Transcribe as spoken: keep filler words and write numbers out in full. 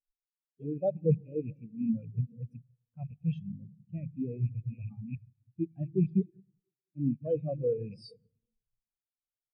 So we're about to go play this arena. It's, it's a competition. Like, you can't be always looking behind. He, I think he, I mean, Bryce Harper is